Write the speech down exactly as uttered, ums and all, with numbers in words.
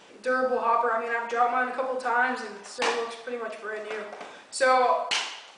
durable hopper. I mean, I've dropped mine a couple times and it still looks pretty much brand new. So